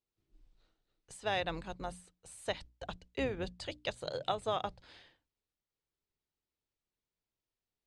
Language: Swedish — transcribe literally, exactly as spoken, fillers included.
Sverigedemokraternas sätt att uttrycka sig. Alltså att